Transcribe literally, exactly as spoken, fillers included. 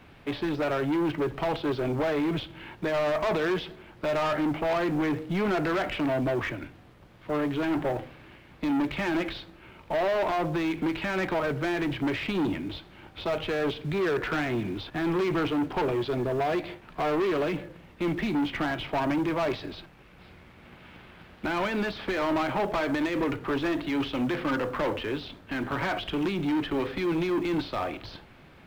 that are used with pulses and waves. There are others that are employed with unidirectional motion. For example, in mechanics, all of the mechanical advantage machines, such as gear trains and levers and pulleys and the like, are really impedance transforming devices. Now, in this film, I hope I've been able to present you some different approaches and perhaps to lead you to a few new insights.